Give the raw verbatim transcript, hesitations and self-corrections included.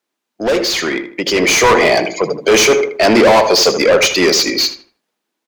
Lake Street became shorthand for the bishop and the office of the archdiocese.